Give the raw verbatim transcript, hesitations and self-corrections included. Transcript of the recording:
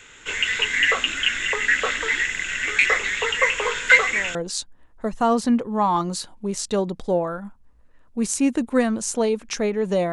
Her thousand wrongs we still deplore. We see the grim slave trader there.